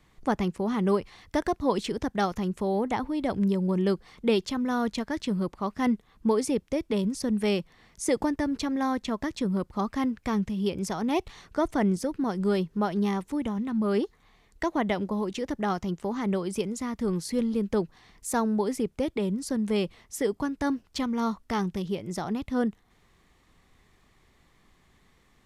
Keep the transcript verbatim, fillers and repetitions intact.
Và thành phố Hà Nội, các cấp hội chữ thập đỏ thành phố đã huy động nhiều nguồn lực để chăm lo cho các trường hợp khó khăn mỗi dịp Tết đến xuân về. Sự quan tâm chăm lo cho các trường hợp khó khăn càng thể hiện rõ nét, góp phần giúp mọi người, mọi nhà vui đón năm mới. Các hoạt động của Hội Chữ Thập Đỏ thành phố Hà Nội diễn ra thường xuyên liên tục, song mỗi dịp Tết đến xuân về, sự quan tâm chăm lo càng thể hiện rõ nét hơn.